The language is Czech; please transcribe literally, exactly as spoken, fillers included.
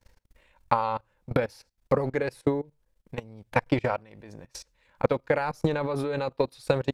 A bez progresu není taky žádný biznis. A to krásně navazuje na to, co jsem